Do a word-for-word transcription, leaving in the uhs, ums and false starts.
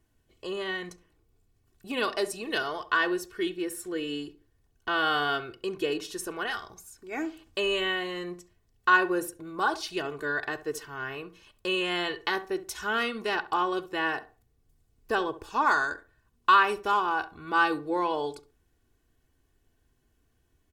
And, you know, as you know, I was previously um, engaged to someone else. Yeah. And I was much younger at the time. And at the time that all of that fell apart, I thought my world